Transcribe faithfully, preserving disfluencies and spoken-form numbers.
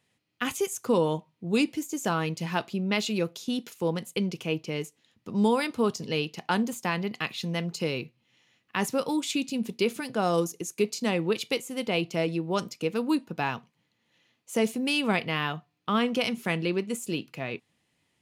At its core, Whoop is designed to help you measure your key performance indicators, but more importantly, to understand and action them too. As we're all shooting for different goals, it's good to know which bits of the data you want to give a whoop about. So for me right now, I'm getting friendly with the sleep coat.